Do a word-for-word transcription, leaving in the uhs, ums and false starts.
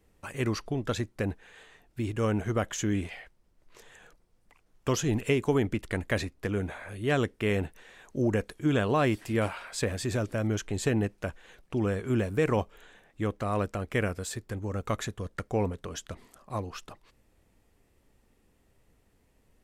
Eduskunta sitten vihdoin hyväksyi, tosin ei kovin pitkän käsittelyn jälkeen, uudet Yle-lait, ja sehän sisältää myöskin sen, että tulee Yle-vero, jota aletaan kerätä sitten vuoden kaksituhattakolmetoista alusta.